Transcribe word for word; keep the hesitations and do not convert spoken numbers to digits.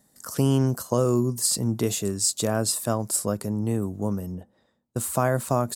Clean clothes and dishes, Jazz felt like a new woman. The Firefox